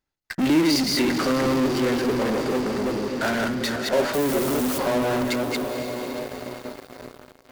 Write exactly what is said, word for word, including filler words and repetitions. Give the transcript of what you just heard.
Leaves sickle yellow and often hard.